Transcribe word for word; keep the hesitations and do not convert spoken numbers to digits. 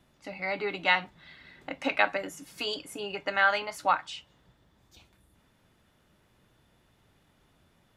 So here I do it again. I pick up his feet so you get the mouthiness. Watch.